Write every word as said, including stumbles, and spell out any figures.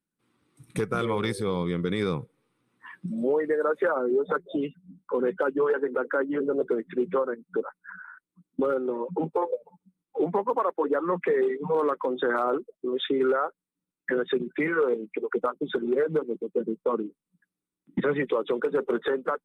¿Qué tal, Mauricio? Bienvenido. Muy bien, gracias a Dios aquí, con esta lluvia que está cayendo en nuestro distrito de Aventura. Bueno, un poco, un poco para apoyar lo que dijo la concejal Lucila, en el sentido de que lo que está sucediendo en nuestro territorio. Esa situación que se presenta